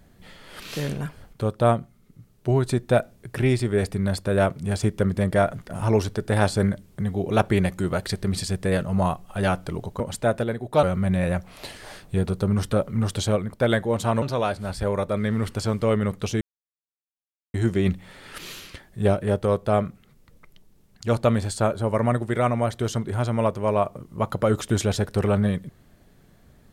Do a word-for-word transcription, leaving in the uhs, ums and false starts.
Kyllä. Tota, puhuit sitten kriisiviestinnästä ja, ja sitten mitenkä halusitte tehdä sen niin kuin läpinäkyväksi, että missä se teidän oma ajattelu koko sitä tälleen niin kuin katsoja menee. Ja, ja tota, minusta, minusta se on, niin kuin tälleen kun on saanut kansalaisena seurata, niin minusta se on toiminut tosi hyvin. Ja, ja tuota, johtamisessa se on varmaan niin kuin viranomaistyössä, mutta ihan samalla tavalla vaikkapa yksityisellä sektorilla, niin